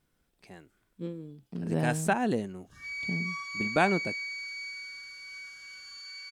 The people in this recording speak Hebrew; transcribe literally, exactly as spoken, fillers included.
כן. זה כעסה עלינו. בלבלנו אותה.